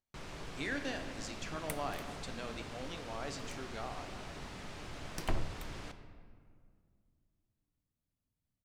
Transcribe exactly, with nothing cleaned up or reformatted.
Here then is eternal life, to know the only wise and true God,